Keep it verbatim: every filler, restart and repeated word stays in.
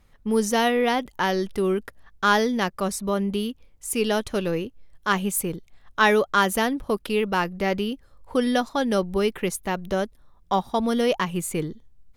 মুজাৰ্ৰাদ আল তুৰ্ক আল নাকচবন্দি চিলঠলৈ আহিছিল আৰু আজান ফকিৰ বাগদাদী ষোল্ল শ নব্বৈ খ্ৰীষ্টাব্দত অসমলৈ আহিছিল।